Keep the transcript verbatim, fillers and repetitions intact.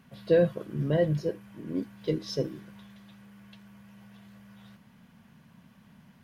Acteur Mads Mikkelsen.